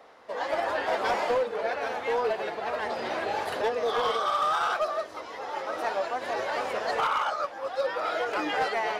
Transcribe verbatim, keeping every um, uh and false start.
Pásalo, pásalo, pásalo.